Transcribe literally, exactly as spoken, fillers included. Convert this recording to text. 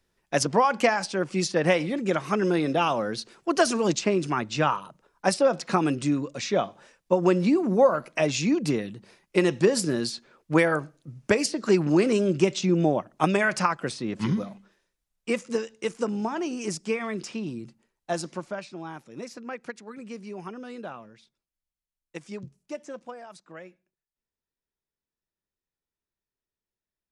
As a broadcaster, if you said, hey, you're going to get one hundred million dollars, well, it doesn't really change my job. I still have to come and do a show. But when you work, as you did, in a business where basically winning gets you more, a meritocracy, if you mm-hmm. will, if the if the money is guaranteed as a professional athlete, and they said, Mike Pritchard, we're going to give you one hundred million dollars. If you get to the playoffs, great.